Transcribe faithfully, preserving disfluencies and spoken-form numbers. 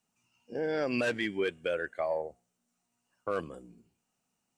Yeah, maybe we'd better call Herman.